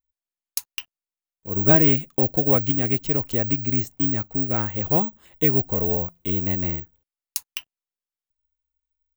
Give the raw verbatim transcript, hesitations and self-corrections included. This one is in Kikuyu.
Ũrugarĩ ũkũgwa nginya gĩkĩro kĩa degrees inya kuga heho ĩgũkorwo ĩnene.